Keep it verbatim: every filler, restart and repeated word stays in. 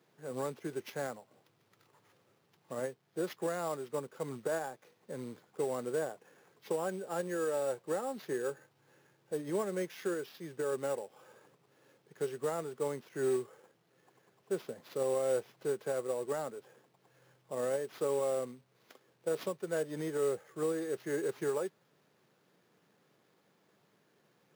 and run through the channel. All right, this ground is going to come back and go onto that. So on, on your uh, grounds here, uh, you want to make sure it sees bare metal, because your ground is going through this thing, so uh, to, to have it all grounded. All right, so um, that's something that you need to really, if you're if you're light